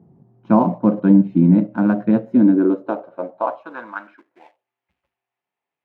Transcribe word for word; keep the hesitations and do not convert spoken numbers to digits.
Ciò portò infine alla creazione dello stato fantoccio del Manchukuo.